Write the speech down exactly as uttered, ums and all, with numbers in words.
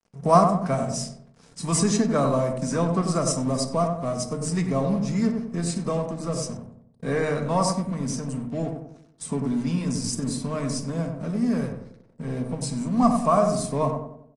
quatro casas. Se você chegar lá e quiser autorização das quatro casas para desligar um dia, eles te dão autorização. É, nós que conhecemos um pouco sobre linhas, extensões, né? Ali é, é como se diz, uma fase só.